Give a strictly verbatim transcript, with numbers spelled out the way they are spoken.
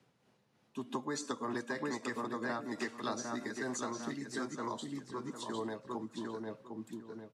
Tutto questo con le tecniche fotografiche classiche senza l'utilizzo di post-produzione o computer.